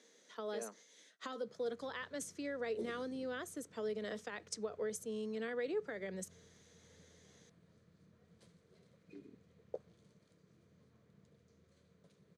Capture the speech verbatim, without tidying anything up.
tell us yeah. how the political atmosphere right now in the U S is probably going to affect what we're seeing in our radio program this